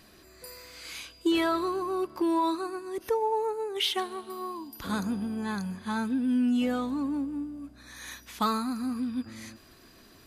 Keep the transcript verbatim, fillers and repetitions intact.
有过多少朋友放